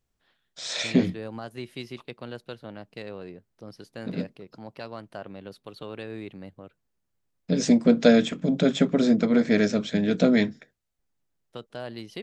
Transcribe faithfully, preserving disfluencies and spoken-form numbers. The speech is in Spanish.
y los veo más difícil que con las personas que odio. Entonces tendría que como que aguantármelos por sobrevivir mejor. El cincuenta y ocho punto ocho por ciento prefiere esa opción, yo también. Total, y sí,